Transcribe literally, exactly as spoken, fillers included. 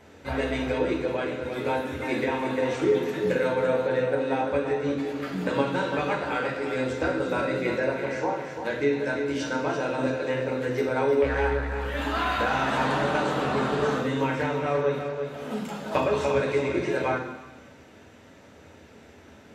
Daning gawai kembali perjuangan kita menjadi drama kolektor lapan jadi nama bakat ada kita ustaz tetapi kita dalam perswa hadir tertis nama dalam kolektor menjadi berau berah dan kita seperti itu masya Allah. Kabar kabar kita kita